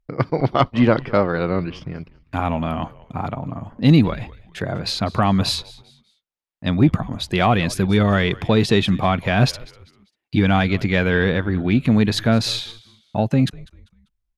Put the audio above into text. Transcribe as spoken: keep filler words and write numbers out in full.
Why would you not cover it? I don't understand. I don't know. I don't know. Anyway, Travis, I promise, and we promise the audience that we are a PlayStation podcast. You and I get together every week and we discuss all things